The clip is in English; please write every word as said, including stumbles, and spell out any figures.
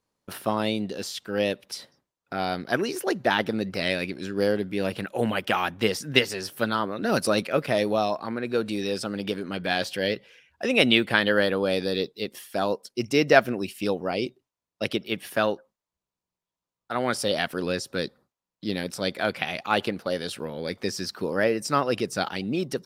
find a script, um, at least, like, back in the day, like, it was rare to be like an, "Oh my god, this this is phenomenal." No, it's like, "Okay, well, I'm gonna go do this, I'm gonna give it my best," right? I think I knew kinda right away that it it felt it did definitely feel right. Like, it it felt I don't wanna say effortless, but, you know, it's like, "Okay, I can play this role, like, this is cool," right? It's not like it's a, "I need to